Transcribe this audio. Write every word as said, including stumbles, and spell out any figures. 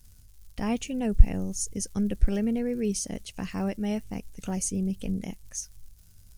Dietary nopales is under preliminary research for how it may affect the glycemic index.